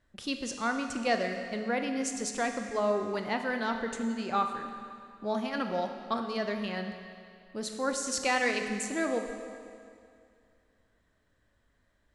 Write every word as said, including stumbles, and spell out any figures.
keep his army together in readiness to strike a blow whenever an opportunity offered, while Hannibal, on the other hand, was forced to scatter a considerable